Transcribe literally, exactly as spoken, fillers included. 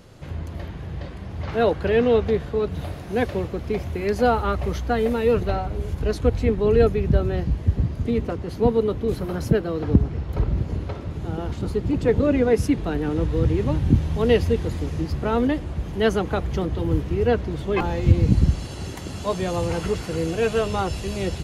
Evo, krenuo bih od nekoliko tih teza, ako šta ima još da preskočim, volio bih da me pitate slobodno, tu sam na sve da odgovorim. A, što se tiče goriva i sipanja onog goriva, one slike su ispravne, ne znam kako će on to montirati u svojim objavama na društvenim mrežama, činjeći